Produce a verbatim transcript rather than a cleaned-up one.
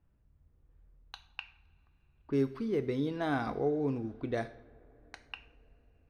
Kwaku yɛ banyin a wɔwoo no wɔ kuda.